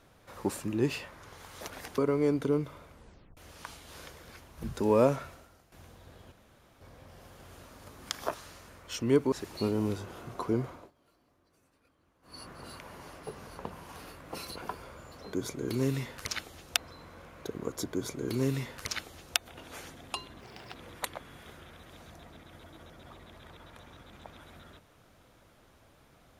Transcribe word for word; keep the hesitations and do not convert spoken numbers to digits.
Hoffentlich. Barungen drin. Und da Schmierboden. Sieht man, wenn man so kalm. Ein bisschen Öl rein. Dann macht es ein bisschen Öl rein.